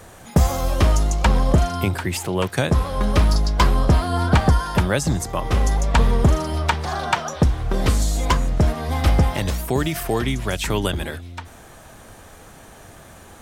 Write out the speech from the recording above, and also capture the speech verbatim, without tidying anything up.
Increase the low cut and resonance bump. And a forty forty retro limiter.